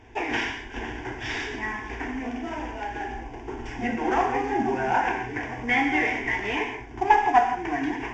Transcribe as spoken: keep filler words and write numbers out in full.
얘 노란 꽃은 뭐야? 맨드린 아니에요? 토마토 같은 거 아니야?